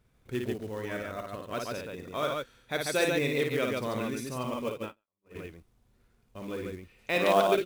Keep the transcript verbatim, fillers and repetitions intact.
people pouring out at half time. I stayed in. I have stayed in every other time, and this time I thought, no, I'm leaving. I'm leaving. And right. I, look,